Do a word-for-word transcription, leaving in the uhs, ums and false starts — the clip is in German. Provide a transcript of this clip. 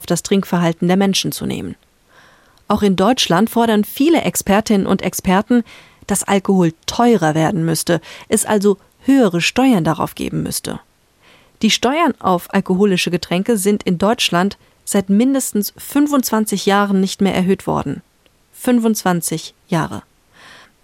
das Trinkverhalten der Menschen zu nehmen. Auch in Deutschland fordern viele Expertinnen und Experten, dass Alkohol teurer werden müsste, es also höhere Steuern darauf geben müsste. Die Steuern auf alkoholische Getränke sind in Deutschland seit mindestens fünfundzwanzig Jahren nicht mehr erhöht worden. fünfundzwanzig Jahre.